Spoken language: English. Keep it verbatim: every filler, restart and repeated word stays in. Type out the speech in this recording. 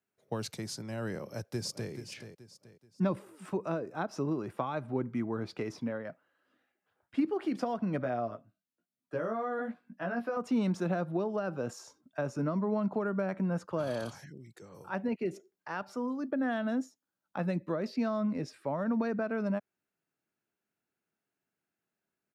worst case scenario at this stage? No, f- uh, absolutely. Five would be worst case scenario. People keep talking about there are N F L teams that have Will Levis as the number one quarterback in this class. Oh, here we go. I think it's absolutely bananas. I think Bryce Young is far and away better than